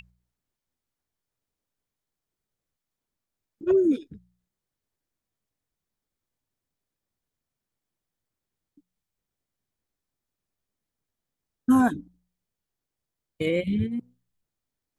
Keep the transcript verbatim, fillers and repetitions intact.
うん。はい。ええ。